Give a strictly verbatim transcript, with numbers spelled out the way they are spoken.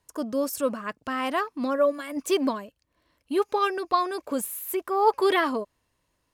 को दोस्रो भाग पाएर म रोमाञ्चित भएँ। यो पढ्नु पाउनु खुसीको कुरा हो।